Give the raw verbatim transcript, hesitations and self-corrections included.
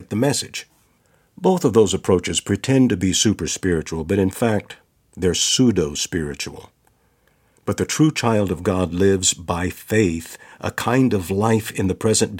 the message. Both of those approaches pretend to be super spiritual, but in fact, they're pseudo-spiritual. But the true child of God lives by faith, a kind of life in the present